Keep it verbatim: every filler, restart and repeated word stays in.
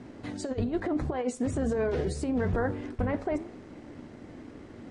so that you can place, this is a seam ripper, when I place